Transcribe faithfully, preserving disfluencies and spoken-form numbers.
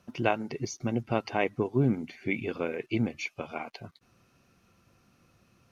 Schottland ist meine Partei berühmt für ihre Imageberater.